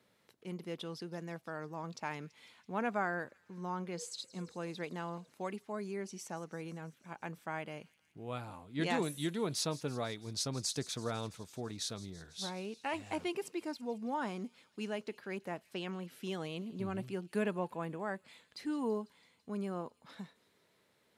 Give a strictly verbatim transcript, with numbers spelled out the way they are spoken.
individuals who've been there for a long time. One of our longest employees right now, forty-four years, he's celebrating on on Friday. Wow, you're yes. doing you're doing something right when someone sticks around for forty some years, right? I, yeah. I think it's because, well, one, we like to create that family feeling. You mm-hmm. want to feel good about going to work. Two, when you